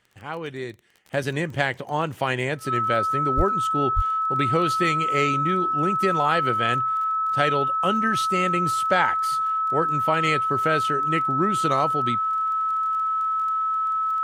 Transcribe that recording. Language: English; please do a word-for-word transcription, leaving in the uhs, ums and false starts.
how it, it has an impact on finance and investing. The Wharton School will be hosting a new LinkedIn Live event titled Understanding SPACs. Wharton finance professor Nick Rusinoff will be